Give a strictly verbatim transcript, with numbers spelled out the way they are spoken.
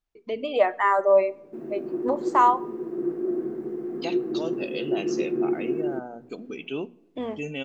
Đến địa điểm nào rồi mình book sau? Chắc có thể là sẽ phải uh, chuẩn bị trước, Ừ. chứ nếu